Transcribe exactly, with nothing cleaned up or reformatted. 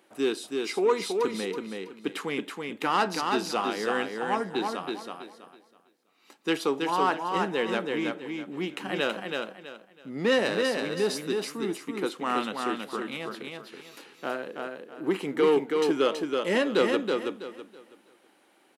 this, this choice, choice to make, to make between, between God's, God's desire, desire and our desire. desire. There's a There's lot, a lot in there in that, there we, that we, we kind of miss. miss. We miss we the miss truth, truth because we're on a search, search for answers. answers. Uh, uh, we can go, we can go to, the, to the end, end of the, of the